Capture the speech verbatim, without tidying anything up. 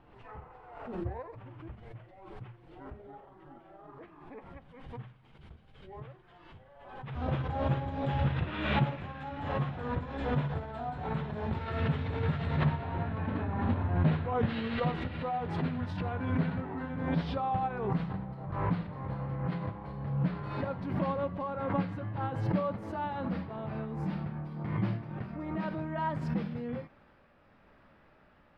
What? What? Why do you lost the crowds? We were stranded in the British Isles. Left to fall apart amongst some asphalt sand piles. We never asked for miracles.